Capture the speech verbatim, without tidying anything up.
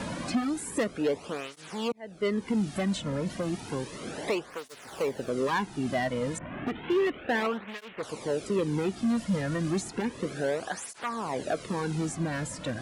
To Sepia King, he had been conventionally faithful. Faithful with the faith of a lackey, that is. But he had found no difficulty in making of him, in respect of her, a spy upon his master.